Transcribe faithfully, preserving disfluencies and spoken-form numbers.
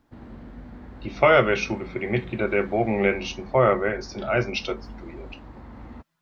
Die Feuerwehrschule für die Mitglieder der Burgenländischen Feuerwehr ist in Eisenstadt situiert.